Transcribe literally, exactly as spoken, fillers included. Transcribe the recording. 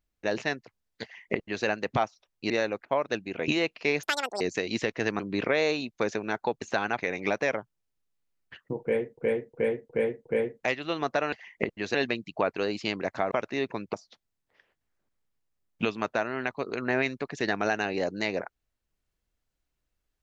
al centro. Ellos eran de Pasto y de lo que favor del virrey y de que se hice que se mandó un virrey y fuese una copia estaban a que era Inglaterra. Ok, ok, ok, ok, ok. A ellos los mataron, ellos el veinticuatro de diciembre, acabaron el partido y con Pasto. Los mataron en, una co- en un evento que se llama la Navidad Negra.